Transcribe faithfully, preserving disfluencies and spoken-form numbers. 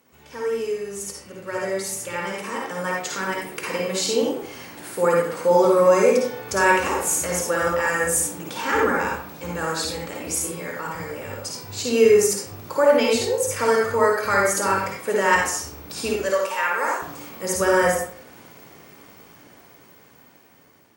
Kelly used the Brothers ScanNCut electronic cutting machine for the Polaroid die cuts, as well as the camera embellishment that you see here on her layout. She used Coordinations Color Core cardstock for that cute little camera, as well as